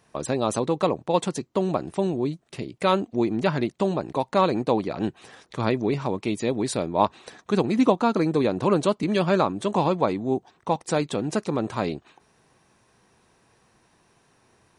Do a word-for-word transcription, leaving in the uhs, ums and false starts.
馬來西亞首都吉隆坡出席東盟峰會期間會晤一系列東盟國家領導人。佢喺會後嘅記者會上話，佢同呢啲國家嘅領導人討論咗點樣喺南中國海維護國際準則嘅問題。